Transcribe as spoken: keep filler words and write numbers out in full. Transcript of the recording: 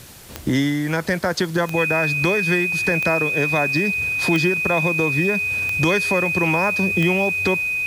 E na tentativa de abordagem, dois veículos tentaram evadir, fugiram para a rodovia, dois foram para o mato e um optou